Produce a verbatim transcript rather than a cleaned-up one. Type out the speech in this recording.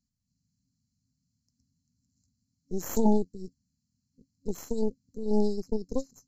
Если не, если не смотреть